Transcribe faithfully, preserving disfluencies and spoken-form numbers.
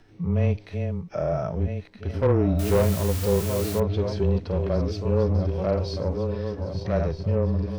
make him, uh, we, before we join all of those objects, we need to apply this mirror modifier, so apply that mirror modifier.